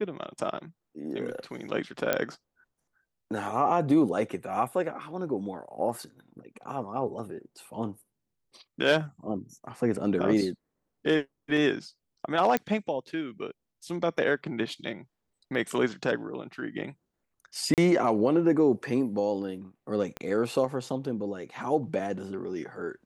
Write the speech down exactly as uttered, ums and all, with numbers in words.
good amount of time yeah. in between laser tags. No, I, I do like it though. I feel like I want to go more often. Like I, I love it. It's fun. Yeah, um, I feel like it's underrated. It, it is. I mean, I like paintball too, but something about the air conditioning makes laser tag real intriguing. See, I wanted to go paintballing or like airsoft or something, but like, how bad does it really hurt?